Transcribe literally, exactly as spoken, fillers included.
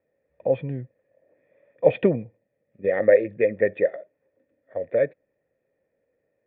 als nu. Als toen. Ja, maar ik denk dat je altijd